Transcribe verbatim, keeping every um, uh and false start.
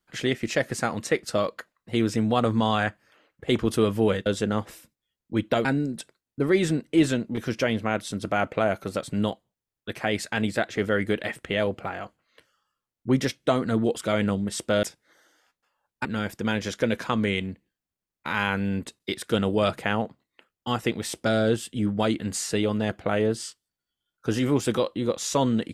Actually, if you check us out on TikTok, he was in one of my people to avoid. As enough, we don't. And the reason isn't because James Maddison's a bad player, because that's not the case, and he's actually a very good F P L player. We just don't know what's going on with Spurs. I don't know if the manager's going to come in and it's going to work out. I think with Spurs, you wait and see on their players, because you've also got you've got Son that you